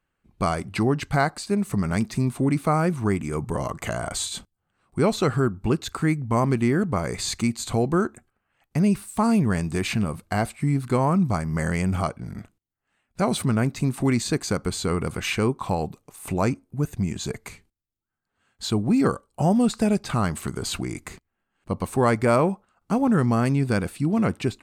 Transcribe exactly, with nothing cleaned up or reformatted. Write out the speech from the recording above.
by George Paxton from a nineteen forty-five radio broadcast. We also heard Blitzkrieg Bombardier by Skeets Tolbert, and a fine rendition of After You've Gone by Marion Hutton. That was from a nineteen forty-six episode of a show called Flight with Music. So we are almost out of time for this week. But before I go, I want to remind you that if you want to just